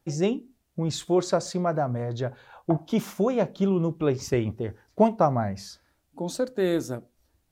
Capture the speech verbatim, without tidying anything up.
hein? Um esforço acima da média. O que foi aquilo no Play Center? Conta mais. Com certeza.